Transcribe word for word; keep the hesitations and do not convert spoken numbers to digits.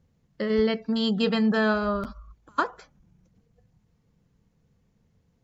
let me give in the path.